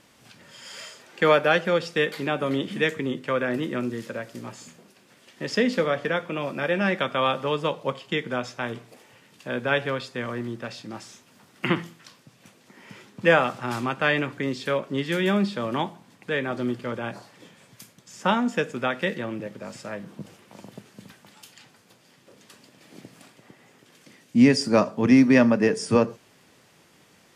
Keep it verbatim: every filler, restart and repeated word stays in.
今日は代表して稲富秀邦兄弟に呼んでいただきます。聖書が開くのを慣れない方はどうぞお聞きください。代表してお読みいたします。では、マタイの福音書にじゅうよん章の稲富兄弟、さん節だけ読んでください。イエスがオリーブ山で座って